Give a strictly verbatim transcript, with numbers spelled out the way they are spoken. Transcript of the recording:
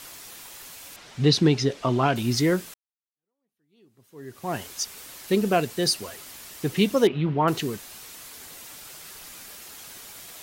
This makes it a lot easier, not only for you, but for your clients. Think about it this way. The people that you want to